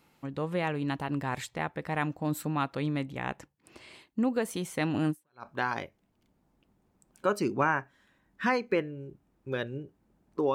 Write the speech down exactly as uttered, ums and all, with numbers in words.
Moldovei a lui Nathan Garștea, pe care am consumat-o imediat. Nu găsisem însă รับได้ก็ถือว่าให้เป็นเหมือนตัว